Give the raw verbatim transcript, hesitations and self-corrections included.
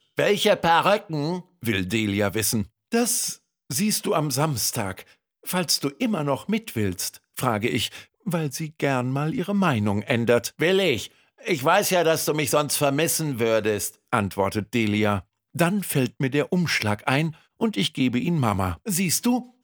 Welche Perücken? Will Delia wissen. Das siehst du am Samstag. Falls du immer noch mit willst, frage ich, weil sie gern mal ihre Meinung ändert. Will ich. Ich weiß ja, dass du mich sonst vermissen würdest, antwortet Delia. Dann fällt mir der Umschlag ein und ich gebe ihn Mama. Siehst du?